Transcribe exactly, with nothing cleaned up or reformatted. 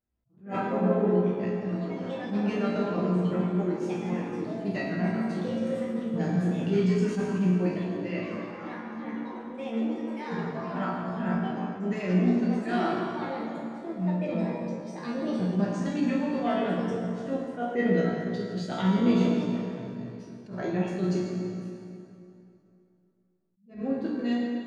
ブラックホールみたいな、人間の頭がブラックホールに吸い込まれてるみたいな、なんか芸術作品っぽいので、で、もう一つが、まあ、ちなみに両方ともあれなんですよ。人を使ってるんじゃなくて、ちょっとしたアニメーションとかイラストチック。で、もう一つね、